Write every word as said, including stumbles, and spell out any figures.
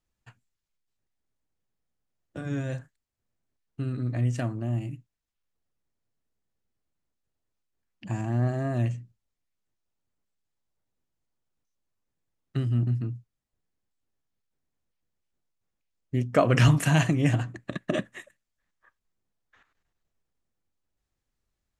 เอออืมอืมอันนี้จำได้อ่าอืมอืมอืมมีเกาะบนท้องฟ้าอย่างเงี้ยเหรอ